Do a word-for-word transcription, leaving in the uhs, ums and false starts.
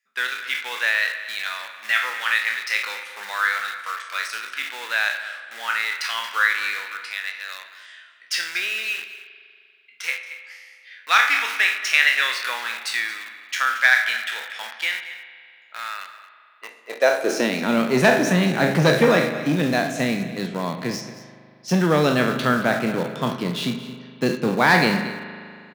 they're the people that, you know, never wanted him to take over for Mariota in the first place. They're the people that wanted Tom Brady over Tannehill. To me, t- a lot of people think Tannehill's going to turn back into a pumpkin. Um, if that's the saying, I don't know. Is that the saying? Because I, I feel like even that saying is wrong. Because Cinderella never turned back into a pumpkin. She, the, the wagon